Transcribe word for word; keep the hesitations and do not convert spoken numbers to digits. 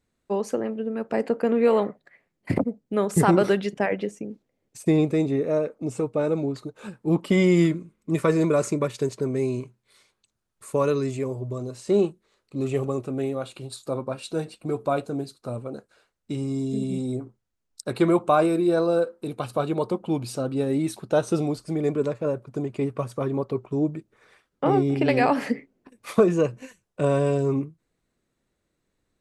ouço, eu lembro do meu pai tocando violão. No sábado de tarde, assim. Sim, entendi. É, no seu pai era músico. O que me faz lembrar, assim, bastante também, fora Legião Urbana, assim, que Legião Urbana também eu acho que a gente escutava bastante, que meu pai também escutava, né? Uhum. E é que o meu pai, ele, ela, ele participava de motoclube, sabe? E aí escutar essas músicas me lembra daquela época também que ele participava de motoclube. Oh, que E, legal. pois é.